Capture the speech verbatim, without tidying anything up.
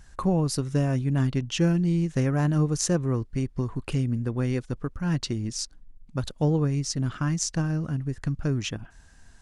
course of their united journey they ran over several people who came in the way of the proprieties, but always in a high style and with composure.